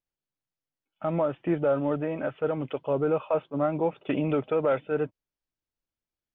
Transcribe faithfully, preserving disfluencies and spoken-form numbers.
اما استیو در مورد این اثر متقابل خاص به من گفت که این دکتر بر سر